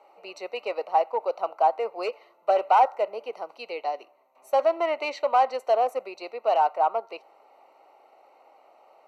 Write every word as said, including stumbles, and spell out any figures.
BJP के विधायकों को धमकाते हुए बर्बाद करने की धमकी दे डाली। सदन में नीतीश कुमार जिस तरह से बीजेपी पर आक्रामक दिख